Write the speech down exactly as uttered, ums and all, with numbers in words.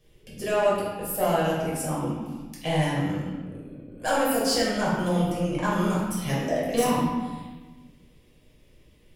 Drag för att liksom eh, ja, för att känna att någonting annat händer liksom. Ja.